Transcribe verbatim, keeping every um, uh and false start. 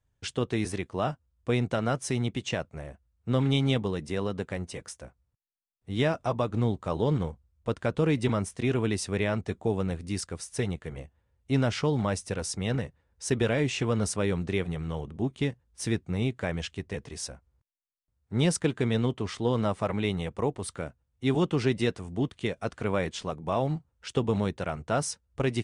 что-то изрекла, по интонации непечатная, но мне не было дела до контекста. Я обогнул колонну, под которой демонстрировались варианты кованых дисков с ценниками, и нашел мастера смены, собирающего на своем древнем ноутбуке цветные камешки Тетриса. Несколько минут ушло на оформление пропуска, и вот уже дед в будке открывает шлагбаум, чтобы мой тарантас продефилировал